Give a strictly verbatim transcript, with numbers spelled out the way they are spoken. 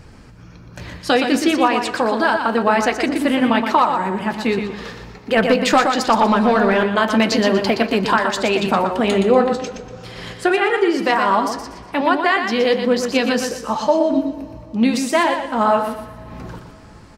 So you can see why it's curled up, otherwise I couldn't fit it in my car. I would have to get a big truck just to haul my horn around, not to mention that it would take up the entire stage if I were playing in the orchestra. So we added these valves, and what that did was give us a whole new set of